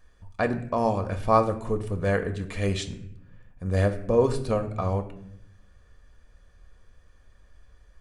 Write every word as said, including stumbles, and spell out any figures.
I did all a father could for their education, and they have both turned out